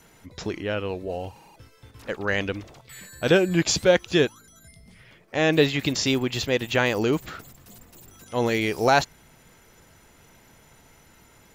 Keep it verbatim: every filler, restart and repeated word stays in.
completely out of the wall at random. I didn't expect it. And as you can see, we just made a giant loop. Only last